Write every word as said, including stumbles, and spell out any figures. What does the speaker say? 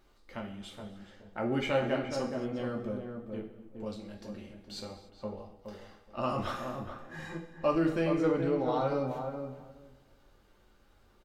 kind of useful. I wish I'd gotten something in there, but it wasn't meant to be. So, oh well. Um, um, other things I've been doing a lot of.